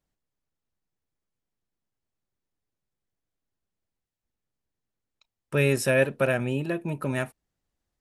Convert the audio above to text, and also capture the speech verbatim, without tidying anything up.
Pues a ver, para mí la, mi comida